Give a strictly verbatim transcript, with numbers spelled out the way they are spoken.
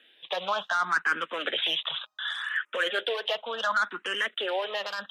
no estaba matando congresistas. Por eso tuve que acudir a una tutela que hoy me garantizó